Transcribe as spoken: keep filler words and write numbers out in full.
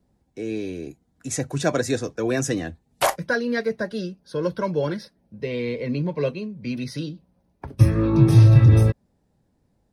eh, y se escucha precioso. Te voy a enseñar. Esta línea que está aquí son los trombones del mismo plugin B B C.